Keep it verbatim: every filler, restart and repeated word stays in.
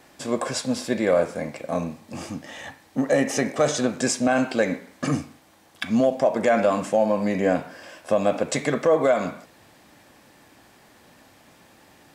To a Christmas video, I think. Um, it's a question of dismantling more propaganda on formal media from a particular program.